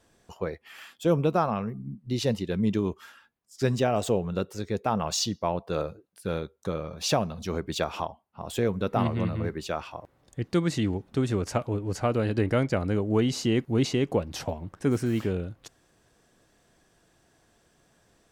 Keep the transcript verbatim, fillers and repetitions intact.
会，所以我们的大脑粒线体的密度增加的时候，我们的这个大脑细胞的这个效能就会比较好，好，所以我们的大脑功能会比较好。嗯欸、对不起，我对不起，我插我我插断一下，对你刚刚讲那个微血微血管床，这个是一个